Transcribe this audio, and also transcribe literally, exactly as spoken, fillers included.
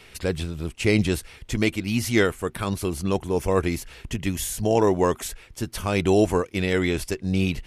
legislative changes to make it easier for councils and local authorities to do smaller works to tide over in areas that need